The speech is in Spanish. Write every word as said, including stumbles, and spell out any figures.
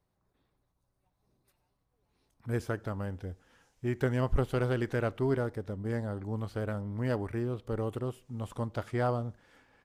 Exactamente. Y teníamos profesores de literatura que también algunos eran muy aburridos, pero otros nos contagiaban